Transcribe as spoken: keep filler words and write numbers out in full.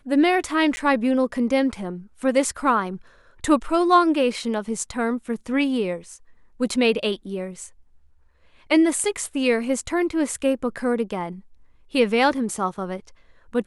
The Maritime Tribunal condemned him, for this crime, to a prolongation of his term for three years, which made eight years. In the sixth year his turn to escape occurred again. He availed himself of it, but